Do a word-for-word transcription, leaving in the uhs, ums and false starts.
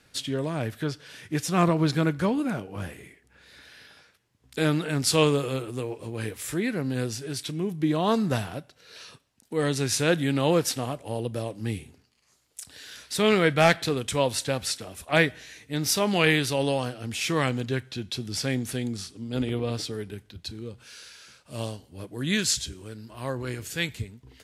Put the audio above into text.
to your life, because it's not always going to go that way. And and so the the way of freedom is is to move beyond that, where, as I said, you know, it's not all about me. So anyway, back to the twelve-step stuff. I, in some ways, although I, I'm sure I'm addicted to the same things many of us are addicted to, uh, uh, what we're used to and our way of thinking,